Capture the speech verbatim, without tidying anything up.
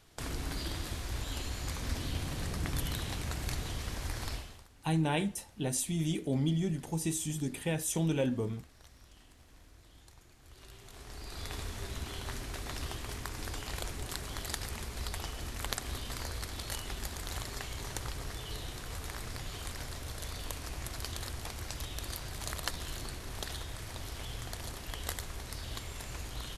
iKnight l'a suivi au milieu du processus de création de l'album.